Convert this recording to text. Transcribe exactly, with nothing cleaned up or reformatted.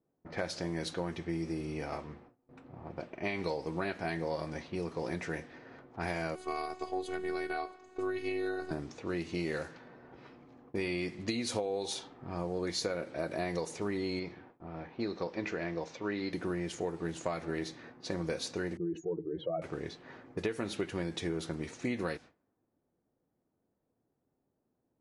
testing is going to be the um, uh, the angle, the ramp angle on the helical entry. I have uh, the holes are going to be laid out three here and three here. The these holes uh, will be set at, at angle three, uh, helical entry angle three degrees, four degrees, five degrees. Same with this, three degrees, four degrees, five degrees. The difference between the two is going to be feed rate.